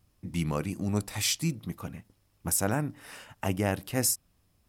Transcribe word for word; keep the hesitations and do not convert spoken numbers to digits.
بیماری اونو تشدید میکنه. مثلا اگر کس